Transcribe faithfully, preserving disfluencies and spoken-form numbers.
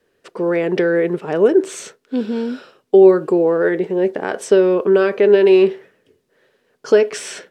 grandeur and violence mm-hmm. or gore or anything like that. So I'm not getting any clicks